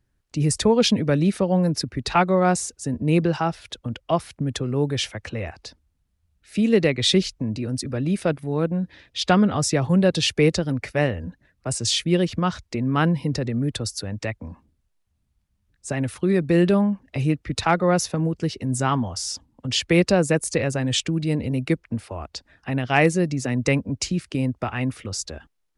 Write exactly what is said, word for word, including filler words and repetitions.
Die historischen Überlieferungen zu Pythagoras sind nebelhaft und oft mythologisch verklärt. Viele der Geschichten, die uns überliefert wurden, stammen aus Jahrhunderte späteren Quellen, was es schwierig macht, den Mann hinter dem Mythos zu entdecken. Seine frühe Bildung erhielt Pythagoras vermutlich in Samos und später setzte er seine Studien in Ägypten fort, eine Reise, die sein Denken tiefgehend beeinflusste.